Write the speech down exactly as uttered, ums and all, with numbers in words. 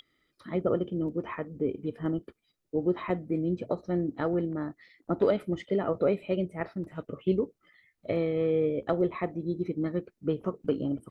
عايزه اقول لك ان وجود حد بيفهمك، وجود حد ان انت اصلا اول ما ما تقعي في مشكله او تقعي في حاجه انت عارفه انت هتروحي له. آه، اول حد بيجي في دماغك بيفكر يعني